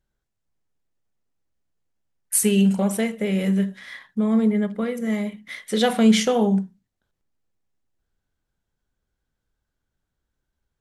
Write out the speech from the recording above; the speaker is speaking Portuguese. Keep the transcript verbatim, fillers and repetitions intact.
Sim, com certeza. Não, menina, pois é. Você já foi em show?